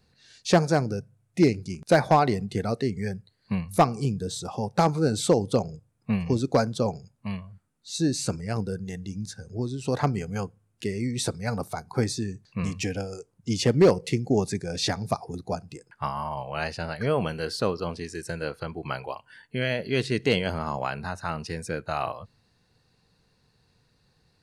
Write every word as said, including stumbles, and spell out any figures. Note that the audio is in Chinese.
像这样的电影在花莲铁道电影院嗯放映的时候，大部分的受众嗯或是观众嗯是什么样的年龄层，或者是说他们有没有给予什么样的反馈是你觉得以前没有听过这个想法或者观点？好，我来想想，因为我们的受众其实真的分布蛮广，因为因为其实电影院很好玩，它常常牵涉到